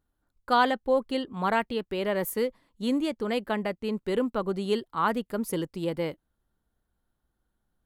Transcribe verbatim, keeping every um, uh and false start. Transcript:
காலப்போக்கில், மராட்டியப் பேரரசு இந்தியத் துணைக் கண்டத்தின் பெரும்பகுதியில் ஆதிக்கம் செலுத்தியது.